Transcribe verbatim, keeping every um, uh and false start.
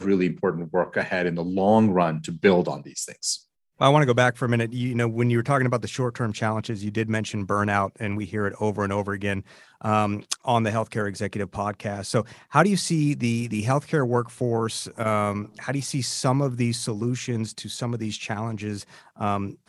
really important work ahead in the long run to build on these things. I want to go back for a minute. You know, when you were talking about the short-term challenges, you did mention burnout, and we hear it over and over again um, on the Healthcare Executive Podcast. So how do you see the, the healthcare workforce? Um, how do you see some of these solutions to some of these challenges um,